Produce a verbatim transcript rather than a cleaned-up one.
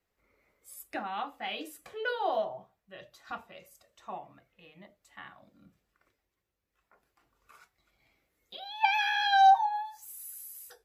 Scarface Claw, the toughest Tom in town.